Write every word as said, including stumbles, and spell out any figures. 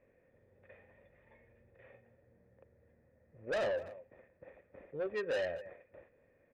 Well, look at that.